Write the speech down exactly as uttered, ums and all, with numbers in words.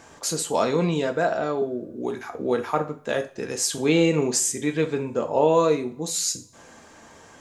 اكسس وايونيا بقى، والح- والحرب بتاعت الاسوين والثري ريفن اي، وبص